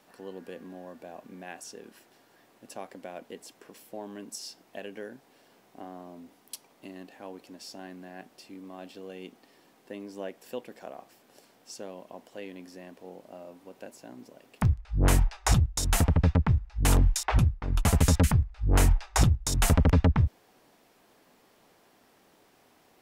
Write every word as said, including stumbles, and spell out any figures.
a little bit more about Massive. We talk about its performance editor um, and how we can assign that to modulate things like the filter cutoff. So I'll play you an example of what that sounds like.